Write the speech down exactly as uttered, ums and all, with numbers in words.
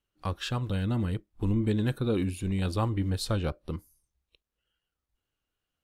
Akşam dayanamayıp bunun beni ne kadar üzdüğünü yazan bir mesaj attım.